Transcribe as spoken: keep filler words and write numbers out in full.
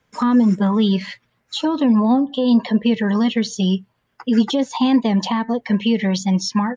common belief. Children won't gain computer literacy if you just hand them tablet computers and smartphones.